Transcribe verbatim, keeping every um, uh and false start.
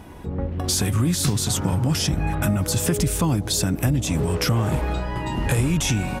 Save resources while washing and up to fifty-five percent energy while drying. A E G